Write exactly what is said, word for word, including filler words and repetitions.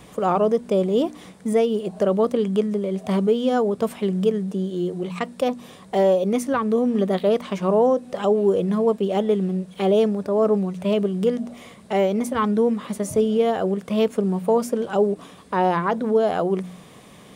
في الأعراض التالية زي اضطرابات الجلد الالتهابية وطفح الجلد والحكة، آه الناس اللي عندهم لدغات حشرات أو إن هو بيقلل من آلام وتورم والتهاب الجلد، آه الناس اللي عندهم حساسية أو التهاب في المفاصل أو آه عدوى أو